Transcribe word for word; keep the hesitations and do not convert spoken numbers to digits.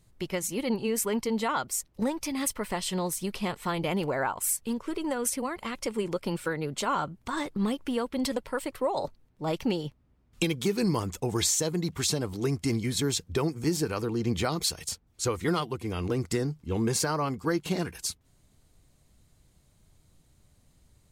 Because you didn't use LinkedIn Jobs. LinkedIn has professionals you can't find anywhere else, including those who aren't actively looking for a new job, but might be open to the perfect role, like me. In a given month, over seventy percent of LinkedIn users don't visit other leading job sites. So if you're not looking on LinkedIn, you'll miss out on great candidates.